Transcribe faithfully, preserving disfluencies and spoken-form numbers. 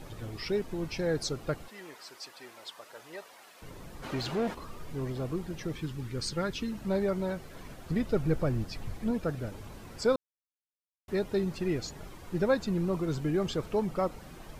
для ушей получается. Тактильных соцсетей у нас пока нет. Facebook, я уже забыл для чего. Facebook для срачей, наверное. Twitter для политики, ну и так далее. В целом это интересно. И давайте немного разберемся в том, как